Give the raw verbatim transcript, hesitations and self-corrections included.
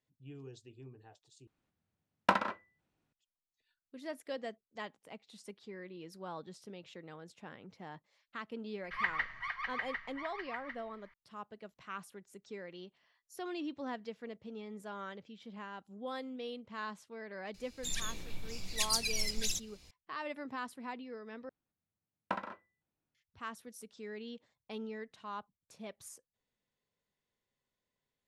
you as the human has to see. Which that's good that that's extra security as well, just to make sure no one's trying to hack into your account. Um, and, and while we are, though, on the topic of password security, so many people have different opinions on if you should have one main password or a different password for each login. If you have a different password, how do you remember password security and your top tips